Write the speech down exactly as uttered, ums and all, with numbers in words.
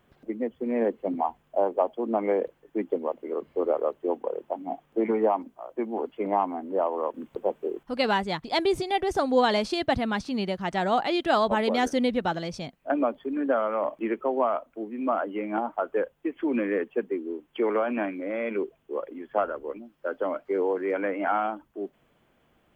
ဒီနေ့ဆွေးနွေးတဲ့အချိန်မှာအဲကထိုးနဲ့လည်းတွေ့ကြပါသေးလို့ပြောတာတော့ပြောပါတယ်ဒါနဲ့တွေ့လို့ရတွေ့ဖို့အချိန်ရမှမရတော့ဘူးပတ်သက်ပြီဟုတ်ကဲ့ပါဆရာဒီ M P C နဲ့တွေ့ဆုံဖို့ကလည်းရှေ့ဘက်ထဲမှာရှိနေတဲ့ခါကျတော့အဲ့ဒီအတွက်ရောဘာတွေများဆွေးနွေးဖြစ်ပါသလဲရှင်အဲ့မှာဆွေးနွေးတာကတော့ဒီတစ်ခေါက်ကပိုပြီးမှအရင်ကဟာတဲ့ပြစ်စုနေတဲ့အချက်တွေကိုကျော်လွှားနိုင်တယ်လို့သူကယူဆတာပေါ့နော်ဒါကြောင့် A O တွေကလည်းအင်အားပို